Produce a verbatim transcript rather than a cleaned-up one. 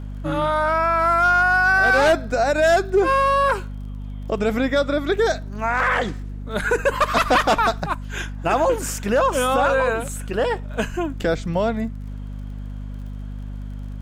Jeg er redd, jeg er redd. Han treffer ikke, han treffer ikke. Nei. Det er vanskelig, ass. Det er vanskelig. Cash money.